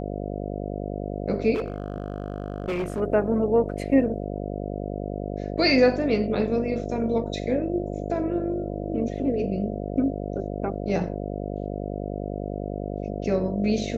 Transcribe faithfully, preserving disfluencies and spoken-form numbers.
É o quê? É isso, votava no Bloco de Esquerda. Pois, exatamente. Mais valia votar no Bloco de Esquerda do que votar no, no estupidinho. Yeah. Aquele bicho